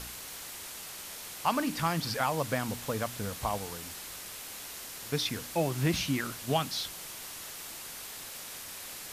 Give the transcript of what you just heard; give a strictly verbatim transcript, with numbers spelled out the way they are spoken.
How many times has Alabama played up to their power rating this year? Oh, this year. Once.